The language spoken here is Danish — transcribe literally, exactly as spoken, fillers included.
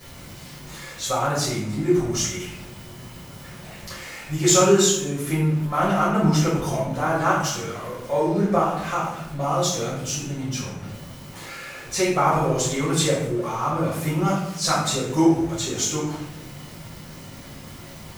svarende til en lille pose slik. Vi kan således finde mange andre muskler på kroppen, der er langt større, og umiddelbart har meget større betydning end tungen. Tænk bare på vores evne til at bruge arme og fingre, samt til at gå og til at stå.